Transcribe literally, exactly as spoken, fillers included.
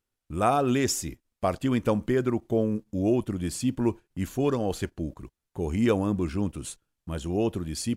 Lá lê-se: partiu então Pedro com o outro discípulo e foram ao sepulcro. Corriam ambos juntos, mas o outro discípulo